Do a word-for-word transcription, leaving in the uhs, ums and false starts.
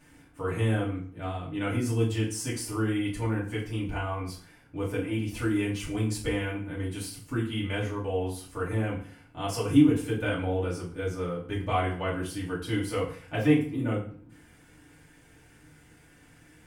for him, um, you know, he's a legit six three, two hundred fifteen pounds with an eighty-three inch wingspan. I mean, just freaky measurables for him. Uh, so he would fit that mold as a as a big-bodied wide receiver too. So I think, you know,